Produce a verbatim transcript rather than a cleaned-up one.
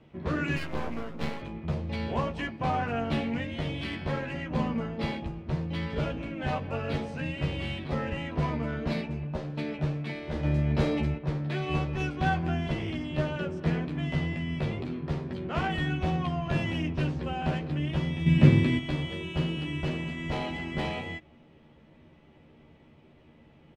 Pretty woman, won't you pardon me? Pretty woman, couldn't help but see. Pretty woman, you look as lovely as can be. Are you lonely just like me?